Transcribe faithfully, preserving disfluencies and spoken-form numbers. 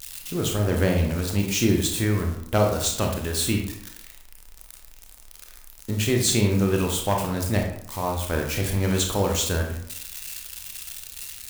He was rather vain of his neat shoes, too, and doubtless stunted his feet. And she had seen the little spot on his neck caused by the chafing of his collar stud.